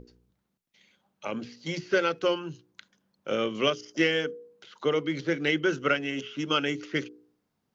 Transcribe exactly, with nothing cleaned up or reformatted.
A mstí se na tom vlastně, skoro bych řekl, nejbezbranějším a nejkřehčím